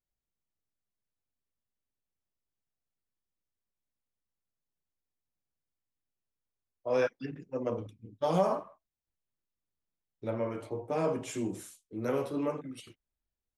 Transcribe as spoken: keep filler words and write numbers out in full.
اه يعني انت لما بتحطها، لما بتحطها بتشوف، انما طول ما انت مش